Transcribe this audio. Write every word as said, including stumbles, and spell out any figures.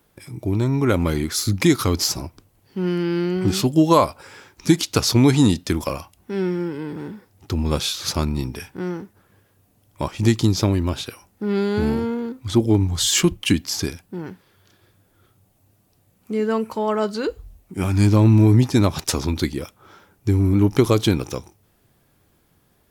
ごねんぐらい前すっげえ通ってたの。うーんでそこができたその日に行ってるから、うんうんうん、友達とさんにんで、うん、あ秀樹さんもいましたよ。うーん、うん、そこもうしょっちゅう行ってて、うん、値段変わらず？いや値段も見てなかったその時は。でもろっぴゃくはちじゅうえんだった。